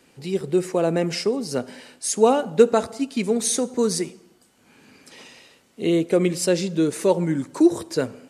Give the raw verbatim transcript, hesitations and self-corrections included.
dire deux fois la même chose, soit deux parties qui vont s'opposer. Et comme il s'agit de formules courtes,